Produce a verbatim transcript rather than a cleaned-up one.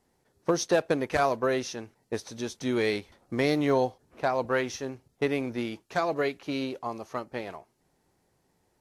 First step into calibration is to just do a manual calibration, hitting the calibrate key on the front panel.